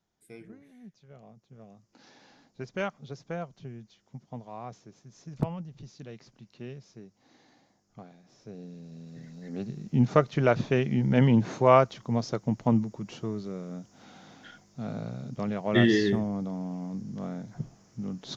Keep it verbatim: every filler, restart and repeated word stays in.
Essaye, Oui, oui, oui, tu verras, tu verras. J'espère, j'espère, tu, tu comprendras. C'est c'est- c'est vraiment difficile à expliquer. C'est, ouais, c'est. Mais une fois que tu l'as fait, une- même une fois, tu commences à comprendre beaucoup de choses euh, euh, dans les et relations, dans, ouais, dans ce